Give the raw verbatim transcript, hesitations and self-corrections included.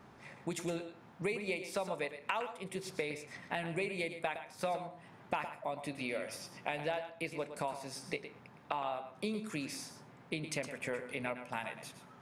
which will radiate some of it out into space and radiate back some back onto the Earth. And that is what causes the uh, increase in temperature in our planet.